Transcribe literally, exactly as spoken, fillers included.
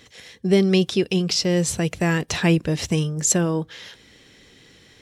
then make you anxious, like that type of thing. So